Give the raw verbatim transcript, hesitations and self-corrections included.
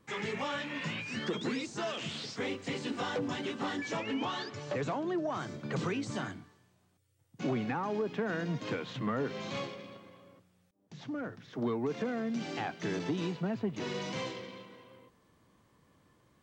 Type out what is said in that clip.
Only one Capri Sun. Great taste and fun when you punch open one. There's only one Capri Sun. We now return to Smurfs. Smurfs will return after these messages.